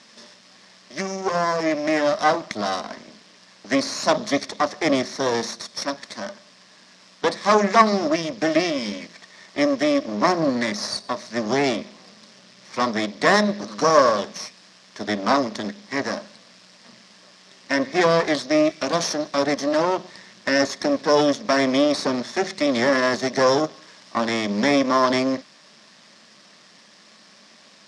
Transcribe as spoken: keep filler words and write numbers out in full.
You are a mere outline, the subject of any first chapter. But how long we believed in the oneness of the way, from the damp gorge to the mountain heather. And here is the Russian original as composed by me some fifteen years ago on a May morning